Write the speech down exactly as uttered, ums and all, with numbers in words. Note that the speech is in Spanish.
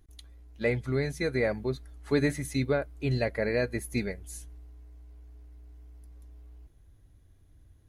La influencia de ambos fue decisiva en la carrera de Stevens.